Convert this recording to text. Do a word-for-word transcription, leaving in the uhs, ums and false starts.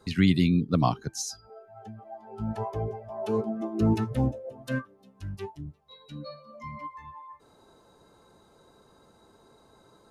is reading the markets.